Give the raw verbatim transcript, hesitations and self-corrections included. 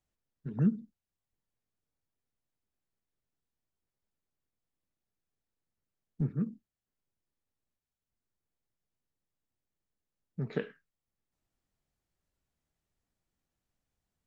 Mhm. Mhm. Ok.